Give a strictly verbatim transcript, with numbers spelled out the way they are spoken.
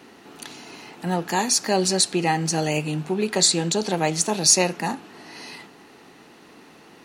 En el cas que els aspirants al·leguin publicacions o treballs de recerca,